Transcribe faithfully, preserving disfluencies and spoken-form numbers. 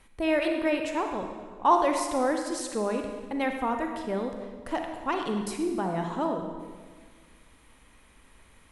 They are in great trouble. All their stores destroyed, and their father killed, cut quite in two by a hoe.